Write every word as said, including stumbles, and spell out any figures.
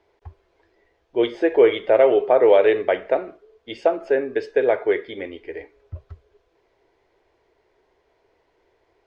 Goizeko egitarau oparoaren baitan izan zen bestelako ekimenik ere.